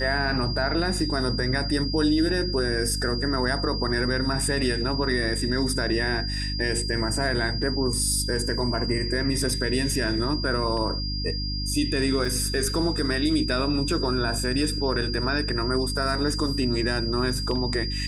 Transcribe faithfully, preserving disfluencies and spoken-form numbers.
a anotarlas y cuando tenga tiempo libre, pues creo que me voy a proponer ver más series, ¿no? Porque sí me gustaría, este, más adelante, pues, este, compartirte mis experiencias, ¿no? Pero eh, sí te digo, es, es como que me he limitado mucho con las series por el tema de que no me gusta darles continuidad, ¿no? Es como que